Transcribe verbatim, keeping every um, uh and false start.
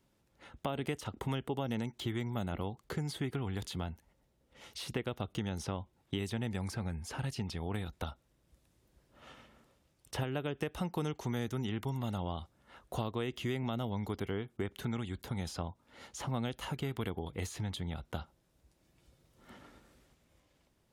빠르게 작품을 뽑아내는 기획 만화로 큰 수익을 올렸지만 시대가 바뀌면서 예전의 명성은 사라진 지 오래였다. 잘 나갈 때 판권을 구매해둔 일본 만화와 과거의 기획 만화 원고들을 웹툰으로 유통해서 상황을 타개해보려고 애쓰는 중이었다.